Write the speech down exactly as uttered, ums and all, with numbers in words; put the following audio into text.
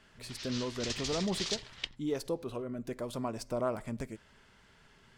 existen los derechos de la música, y esto pues obviamente causa malestar a la gente que